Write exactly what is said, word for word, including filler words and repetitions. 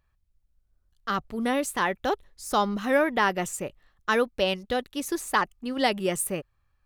আপোনাৰ ছাৰ্টত ছম্ভাৰৰ দাগ আছে আৰু পেণ্টত কিছু চাটনিও লাগি আছে।